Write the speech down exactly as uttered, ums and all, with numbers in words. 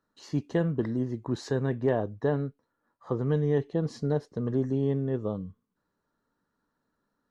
Kti kan belli deg ussan-agi iɛeddan xedmen yakan snat temliliyin-nniḍen.